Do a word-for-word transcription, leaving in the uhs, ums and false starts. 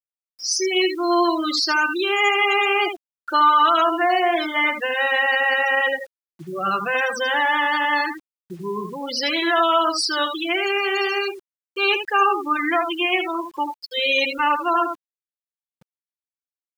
Si vous saviez comme elle est belle, droit vers elle, vous vous élanceriez, et quand vous l'auriez rencontrée, ma voix